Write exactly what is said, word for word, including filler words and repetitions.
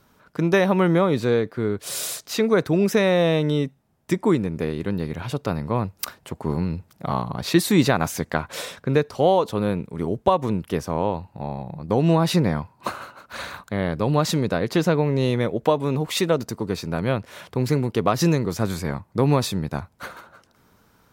근데 하물며 이제 그 친구의 동생이 듣고 있는데 이런 얘기를 하셨다는 건 조금 어, 실수이지 않았을까. 근데 더 저는 우리 오빠분께서 어, 너무 하시네요. 네, 너무 하십니다. 일칠사공님의 오빠분 혹시라도 듣고 계신다면 동생분께 맛있는 거 사주세요. 너무 하십니다.